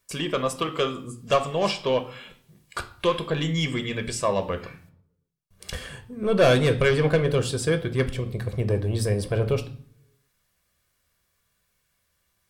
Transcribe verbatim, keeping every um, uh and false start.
слито настолько давно, что кто только ленивый не написал об этом. Ну да, нет, про Ведьмака мне тоже все советуют, я почему-то никак не дойду, не знаю, несмотря на то, что